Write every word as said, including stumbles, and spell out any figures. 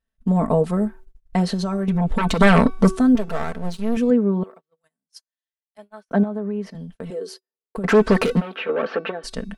Moreover, as has already been pointed out, the thunder god was usually ruler of the winds, and thus another reason for his quadruplicate nature was suggested.